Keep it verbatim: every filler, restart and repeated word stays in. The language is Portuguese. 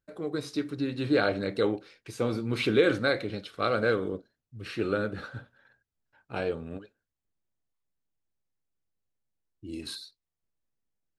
com, com esse tipo de, de viagem, né? Que, é o, que são os mochileiros, né? Que a gente fala, né? O mochilando. Ah, é muito. Isso.